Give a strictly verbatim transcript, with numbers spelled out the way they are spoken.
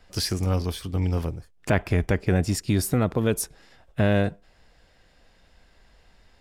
To się znalazło wśród nominowanych. Takie, takie naciski. Justyna, powiedz, e,